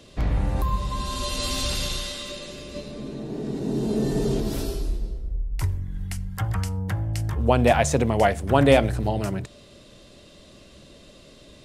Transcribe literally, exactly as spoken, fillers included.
One day, I said to my wife, one day I'm gonna come home and I'm gonna